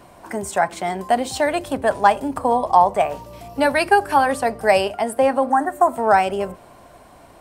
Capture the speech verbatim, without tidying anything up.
construction that is sure to keep it light and cool all day. Noriko colors are great as they have a wonderful variety of